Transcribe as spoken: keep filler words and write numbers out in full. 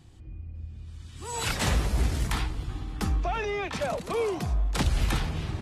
Find the intel! Move!